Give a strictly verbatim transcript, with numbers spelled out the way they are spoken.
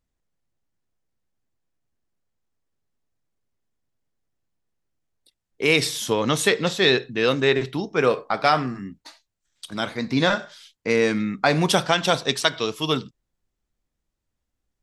Eso, no sé, no sé de dónde eres tú, pero acá mm, en Argentina eh, hay muchas canchas, exacto, de fútbol